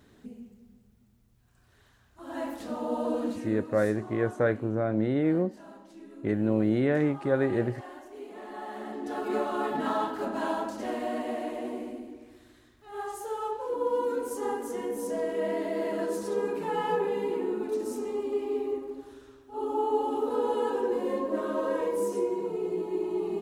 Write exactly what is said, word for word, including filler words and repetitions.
Dizia pra ele que ia sair com os amigos, ele não ia e que ele, ele...